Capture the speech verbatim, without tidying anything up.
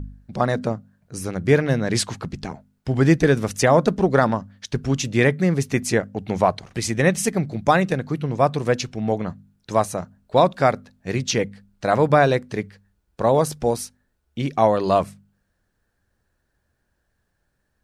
компанията за набиране на рисков капитал. Победителят в цялата програма ще получи директна инвестиция от Novator. Присъединете се към компаниите, на които Novator вече помогна. Това са CloudCard, Recheck, Travel by Electric, ProLaspos и Our Love.